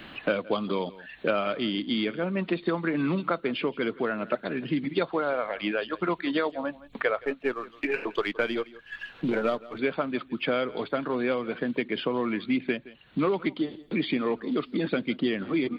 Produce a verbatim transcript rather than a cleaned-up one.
Uh, cuando uh, y, y realmente este hombre nunca pensó que le fueran a atacar, es decir, vivía fuera de la realidad. Yo creo que llega un momento en que la gente, los líderes autoritarios, de verdad, pues dejan de escuchar o están rodeados de gente que solo les dice no lo que quieren, sino lo que ellos piensan que quieren oír.